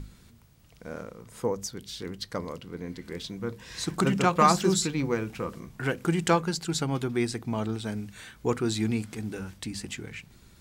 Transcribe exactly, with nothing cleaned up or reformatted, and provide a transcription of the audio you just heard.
uh, thoughts which which come out of an integration. But so could but you the talk path us through is pretty well trodden. Right. Could you talk us through some of the basic models and what was unique in the tea situation?